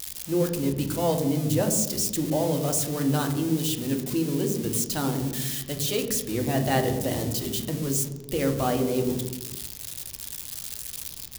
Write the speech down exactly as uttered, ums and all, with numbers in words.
Nor can it be called an injustice to all of us who are not Englishmen of Queen Elizabeth's time that Shakespeare had that advantage and was thereby enabled